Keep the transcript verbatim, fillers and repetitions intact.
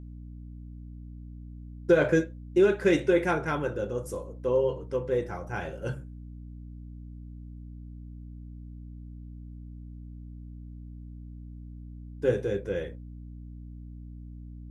对啊，可因为可以对抗他们的都走都都被淘汰了。对对对。